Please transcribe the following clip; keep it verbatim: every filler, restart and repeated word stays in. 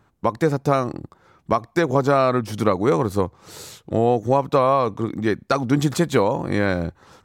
막대 사탕, 막대 과자를 주더라고요. 그래서 어 고맙다. 그 이제 딱 눈치를 챘죠. 예.